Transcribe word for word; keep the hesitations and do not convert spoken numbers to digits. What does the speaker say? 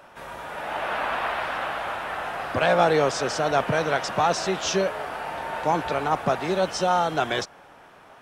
Prevario se sada Predrag Spasić, kontra napad Iraca na mesto.